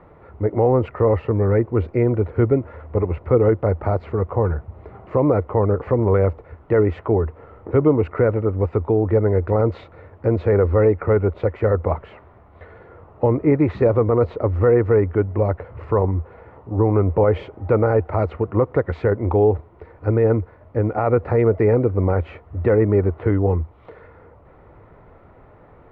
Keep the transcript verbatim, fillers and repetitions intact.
McMullen's cross from the right was aimed at Houben, but it was put out by Pats for a corner. From that corner, from the left, Derry scored. Houben was credited with the goal getting a glance inside a very crowded six-yard box. On eighty-seven minutes, a very, very good block from Ronan Boyce denied Pats what looked like a certain goal, and then in added time at the end of the match, Derry made it two one.